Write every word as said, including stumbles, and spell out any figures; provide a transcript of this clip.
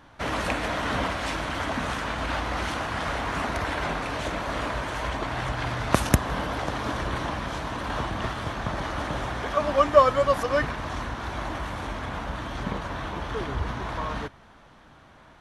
Immer runter und wieder zurück.